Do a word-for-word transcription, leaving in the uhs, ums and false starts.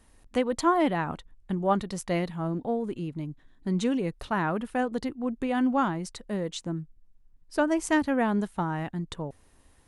They were tired out and wanted to stay at home all the evening, and Julia Cloud felt that it would be unwise to urge them. So they sat around the fire and talked.